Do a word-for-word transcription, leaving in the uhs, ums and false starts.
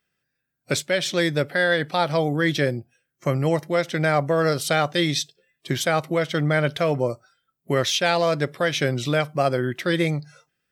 especially the Prairie Pothole region from northwestern Alberta southeast to southwestern Manitoba, were shallow depressions left by the retreating